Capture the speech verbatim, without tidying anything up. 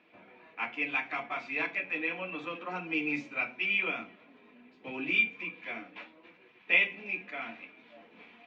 a que en la capacidad que tenemos nosotros administrativa, política, técnica,